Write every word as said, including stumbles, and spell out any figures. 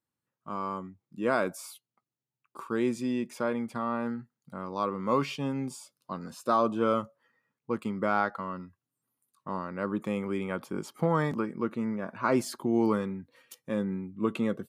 Um, yeah, it's crazy exciting time. Uh, a lot of emotions, a lot of nostalgia. Looking back on on everything leading up to this point, looking at high school and and looking at the